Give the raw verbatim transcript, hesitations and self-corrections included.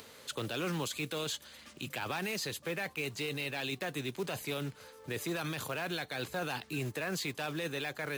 contra los mosquitos, y Cabanes espera que Generalitat y Diputación decidan mejorar la calzada intransitable de la carretera